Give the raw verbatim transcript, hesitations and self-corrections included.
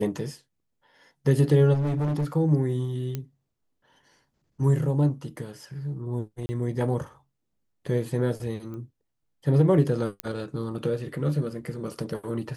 lentes. De hecho, tenía unas muy bonitas, como muy, muy románticas, muy, muy de amor. Entonces se me hacen, se me hacen bonitas, la verdad. No, no te voy a decir que no, se me hacen que son bastante bonitas.